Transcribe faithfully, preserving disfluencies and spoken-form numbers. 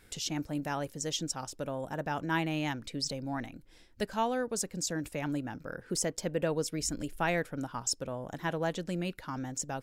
to Champlain Valley Physicians Hospital at about nine a.m. Tuesday morning. The caller was a concerned family member who said Thibodeau was recently fired from the hospital and had allegedly made comments about